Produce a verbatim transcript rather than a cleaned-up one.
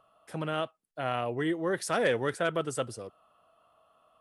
coming up. Uh, we we're excited. We're excited about this episode.